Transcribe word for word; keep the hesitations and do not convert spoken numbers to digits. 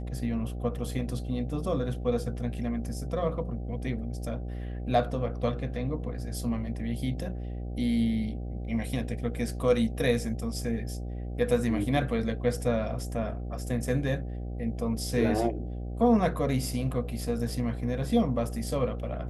qué sé yo, unos cuatrocientos, quinientos dólares, puedo hacer tranquilamente este trabajo, porque como te digo, esta laptop actual que tengo, pues es sumamente viejita y imagínate, creo que es Core i tres, entonces ya te has de imaginar, pues le cuesta hasta, hasta encender, entonces claro. Con una Core i cinco quizás décima generación basta y sobra para,